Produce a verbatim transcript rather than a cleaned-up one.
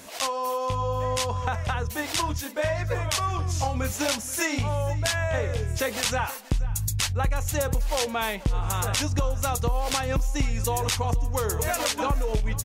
Oh, it's Big Moochie, baby. Big Mooch. On his M C. Oh, man. Hey, check this out. Like I said before, man, uh-huh. This goes out to all my M Cs all across the world. Y'all know what we do.